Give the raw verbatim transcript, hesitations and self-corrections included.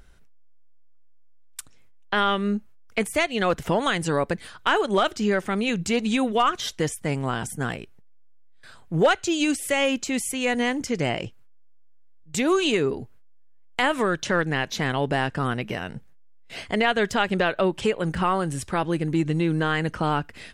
Um, instead, you know what? The phone lines are open. I would love to hear from you. Did you watch this thing last night? What do you say to C N N today? Do you ever turn that channel back on again? And now they're talking about, oh, Caitlin Collins is probably going to be the new nine o'clock